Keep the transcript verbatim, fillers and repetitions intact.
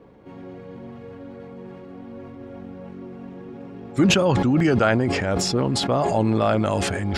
Wünsche auch du dir deine Kerze und zwar online auf eng